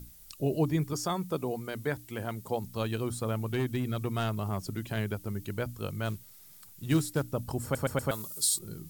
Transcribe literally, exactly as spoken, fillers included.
Och, och det intressanta då med Betlehem kontra Jerusalem, och det är ju dina domäner här så du kan ju detta mycket bättre, men just detta profeten